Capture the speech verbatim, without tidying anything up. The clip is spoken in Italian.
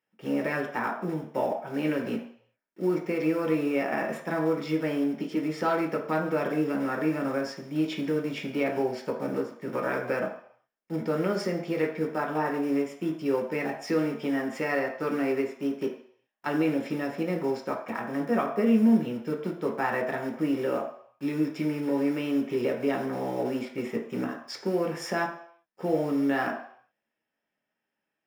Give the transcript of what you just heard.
Che in realtà un po', a meno di ulteriori, ehm, stravolgimenti che di solito quando arrivano, arrivano verso il dieci dodici di agosto, quando tutti vorrebbero, punto non sentire più parlare di vestiti o operazioni finanziarie attorno ai vestiti, almeno fino a fine agosto accadono, però per il momento tutto pare tranquillo. Gli ultimi movimenti li abbiamo visti settimana scorsa con